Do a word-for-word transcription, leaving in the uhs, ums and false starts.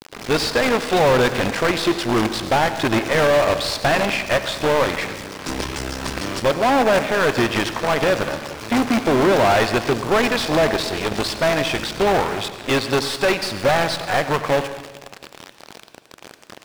The state of Florida can trace its roots back to the era of Spanish exploration. But while that heritage is quite evident, few people realize that the greatest legacy of the Spanish explorers is the state's vast agriculture.